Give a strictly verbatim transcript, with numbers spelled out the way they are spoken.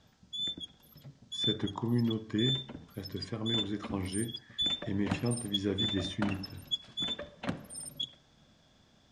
Cette communauté reste fermée aux étrangers et méfiante vis-à-vis des sunnites.